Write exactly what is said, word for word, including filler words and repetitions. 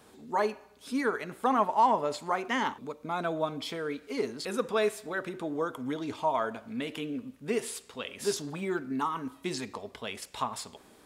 right here in front of all of us right now. What nine oh one Cherry is, is a place where people work really hard making this place, this weird non-physical place, possible.